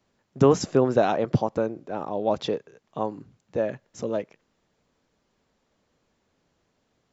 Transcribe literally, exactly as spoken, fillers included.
those films that are important uh, I'll watch it um there so like